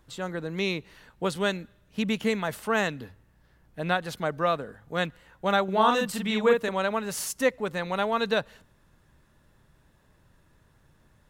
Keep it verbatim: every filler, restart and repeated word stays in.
younger than me, was when he became my friend and not just my brother. When, when I wanted to be with him, when I wanted to stick with him, when I wanted to